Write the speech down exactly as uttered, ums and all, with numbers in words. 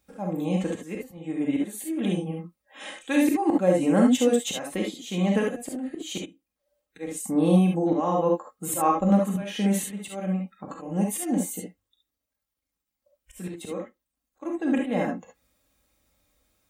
ко мне этот известный ювелир с заявлением, что из его магазина началось частое хищение драгоценных вещей. Перстней, булавок, запонок с большими слитерами, огромные ценности. Слитер – крупный бриллиант.